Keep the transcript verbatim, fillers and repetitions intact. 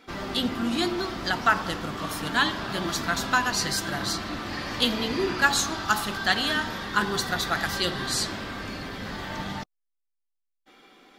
incluyendo la parte proporcional de nuestras pagas extras. En ningún caso afectaría a nuestras vacaciones.